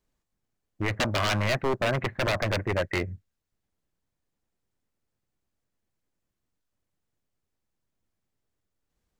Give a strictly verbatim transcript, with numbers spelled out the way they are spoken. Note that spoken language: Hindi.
ये सब बहाने हैं, तो पता नहीं किससे बातें करती रहती है।